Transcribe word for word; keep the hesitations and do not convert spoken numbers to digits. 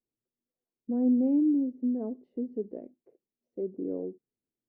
"My name is Melchizedek," said the old